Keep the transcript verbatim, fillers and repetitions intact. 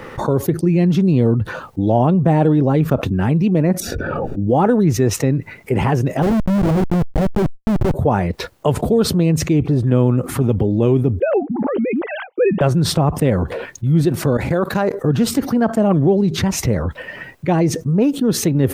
perfectly engineered, long battery life up to ninety minutes, water resistant. It has an L E D light, super quiet. Of course, Manscaped is known for the below the belt. Doesn't stop there. Use it for a haircut or just to clean up that unruly chest hair. Guys, make your significant